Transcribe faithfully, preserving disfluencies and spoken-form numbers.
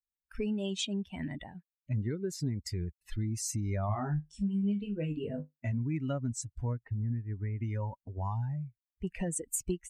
Cree Nation, Canada. And you're listening to three C R Community Radio. And we love and support community radio. Why? Because it speaks